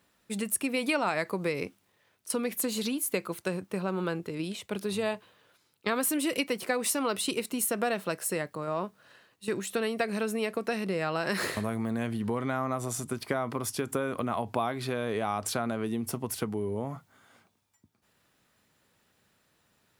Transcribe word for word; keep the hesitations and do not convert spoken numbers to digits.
vždycky věděla, jakoby, co mi chceš říct, jako v te- tyhle momenty, víš, protože já myslím, že i teďka už jsem lepší i v té sebereflexi, jako jo, že už to není tak hrozný jako tehdy, ale... No tak Min je výborná, ona zase teďka prostě to je naopak, že já třeba nevidím, co potřebuju.